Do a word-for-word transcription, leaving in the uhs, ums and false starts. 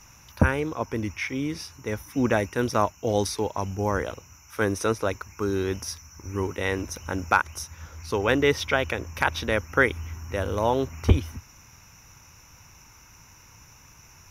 time up in the trees, their food items are also arboreal. For instance, like birds, rodents, and bats. So when they strike and catch their prey, their long teeth